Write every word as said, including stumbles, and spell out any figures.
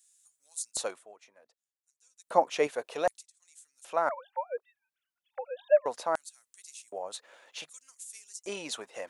wasn't so fortunate. The cockchafer collected honey from the flowers, several times how pretty she was, she could not feel at ease with him.